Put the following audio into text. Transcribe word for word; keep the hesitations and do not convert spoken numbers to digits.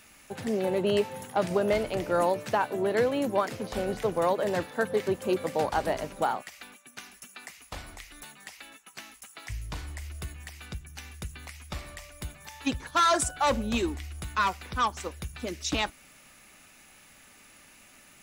Community of women and girls that literally want to change the world, and they're perfectly capable of it as well. Because of you, our council can champion